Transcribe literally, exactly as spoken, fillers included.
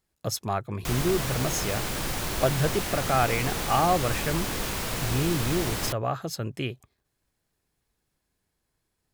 अस्माकं हिन्दूधर्मस्य पद्धतिप्रकारेण आवर्षं ये ये उत्सवाः सन्ति